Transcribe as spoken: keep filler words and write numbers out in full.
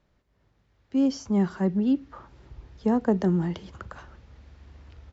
песня хабиб ягода малинка